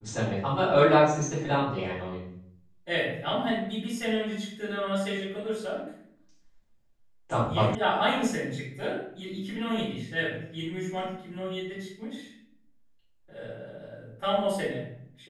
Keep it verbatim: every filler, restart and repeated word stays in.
Tabii ama Early Access'te falandı yani oyun. Evet ama hani bir, bir sene önce çıktığından bahsedecek olursak Tamam bak. yirmi, ya aynı sene çıktı. Y- iki bin on yedi işte, evet. yirmi üç Mart iki bin on yedide çıkmış. Ee, tam o sene